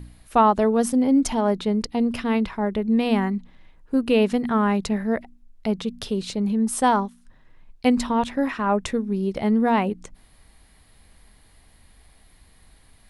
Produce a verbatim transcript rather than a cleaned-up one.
Father was an intelligent and kind-hearted man who gave an eye to her education himself and taught her how to read and write.